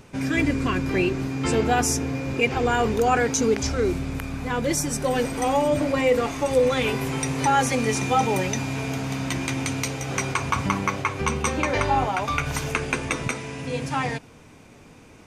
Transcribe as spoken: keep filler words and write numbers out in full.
kind of concrete, so thus it allowed water to intrude. Now this is going all the way the whole length, causing this bubbling. You can hear it hollow the entire